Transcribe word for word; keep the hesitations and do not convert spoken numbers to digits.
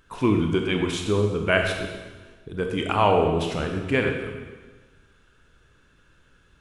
concluded that they were still in the basket and that the owl was trying to get at them.